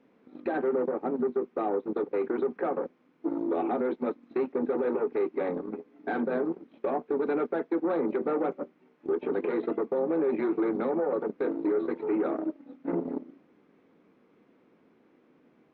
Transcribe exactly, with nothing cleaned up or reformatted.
scattered over hundreds of thousands of acres of cover. The hunters must seek until they locate game, and then stalk to within effective range of their weapon, which in the case of the bowman is usually no more than fifty or sixty yards.